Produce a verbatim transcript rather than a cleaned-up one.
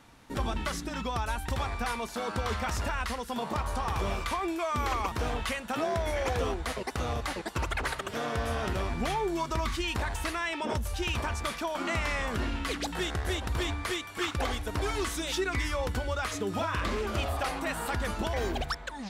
バッタしてるがラストバッターも相当生かした後のそのバッターハンガーケンタロウォウ驚き隠せないもの好きたちの共演ビッビッビッビッビッビッ with the music 広げよう友達の輪いつだって叫ぼう